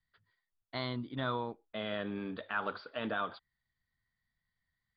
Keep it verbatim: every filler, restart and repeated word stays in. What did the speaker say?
And, you know... And Alex... And Alex...